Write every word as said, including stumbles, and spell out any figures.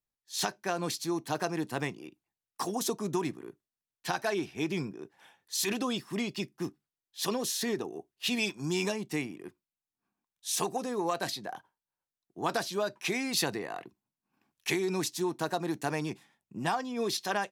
サッカーの質を高めるために高速ドリブル、高いヘディング、鋭いフリーキック、その精度を日々磨いている。そこで私だ。私は経営者である。経営の質を高めるために何をしたらい